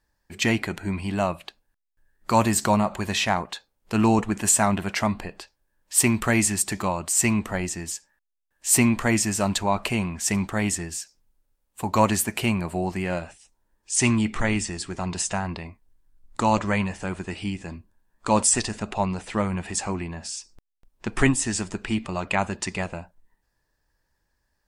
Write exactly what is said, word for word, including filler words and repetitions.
of Jacob whom he loved. God is gone up with a shout, the Lord with the sound of a trumpet. Sing praises to God, sing praises. Sing praises unto our King, sing praises. For God is the King of all the earth. Sing ye praises with understanding. God reigneth over the heathen. God sitteth upon the throne of his holiness. The princes of the people are gathered together.